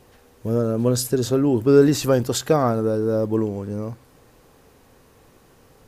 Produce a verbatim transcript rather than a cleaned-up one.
Monastero Saluzzo, poi da lì si va in Toscana, da, da Bologna, no?